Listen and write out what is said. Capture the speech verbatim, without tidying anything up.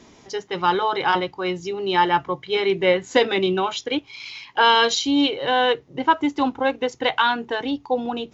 aceste valori ale coeziunii, ale apropierii de semenii noștri și, de fapt, este un proiect despre a întări comunitatea.